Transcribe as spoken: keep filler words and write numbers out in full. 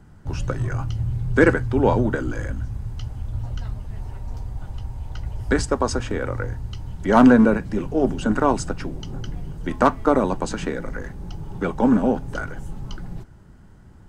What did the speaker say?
matkustajia. Tervetuloa uudelleen. Bästa passagerare, vi anländer till Åbo centralstation. Vi tackar alla passagerare. Välkomna åter.